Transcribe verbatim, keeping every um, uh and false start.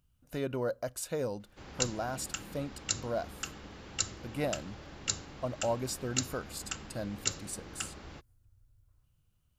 Theodora exhaled her last faint breath, again on August thirty-first, ten fifty-six.